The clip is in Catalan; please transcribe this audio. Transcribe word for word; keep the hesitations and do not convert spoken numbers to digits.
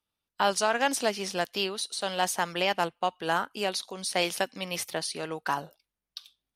Els òrgans legislatius són l'Assemblea del Poble i els Consells d'Administració Local.